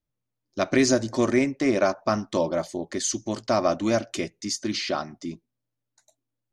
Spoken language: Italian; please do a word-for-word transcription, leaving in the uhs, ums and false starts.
La presa di corrente era a pantografo che supportava due archetti striscianti.